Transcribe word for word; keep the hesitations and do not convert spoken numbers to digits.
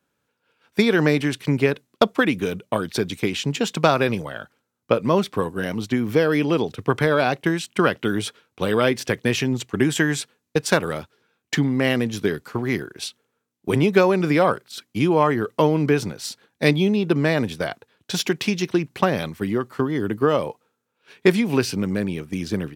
Theater majors can get a pretty good arts education just about anywhere, but most programs do very little to prepare actors, directors, playwrights, technicians, producers, et cetera to manage their careers. When you go into the arts, you are your own business, and you need to manage that to strategically plan for your career to grow. If you've listened to many of these interviews,